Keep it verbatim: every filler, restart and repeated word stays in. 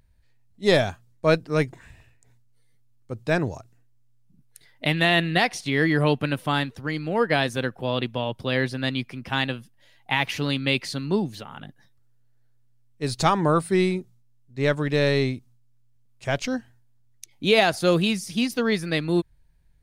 Yeah, but like, but then what? And then next year, you're hoping to find three more guys that are quality ball players, and then you can kind of actually make some moves on it. Is Tom Murphy the everyday catcher? Yeah, so he's he's the reason they moved